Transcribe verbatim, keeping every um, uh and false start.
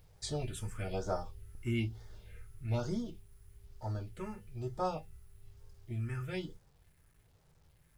de son frère Lazare. Et Marie, en même temps, n'est pas une merveille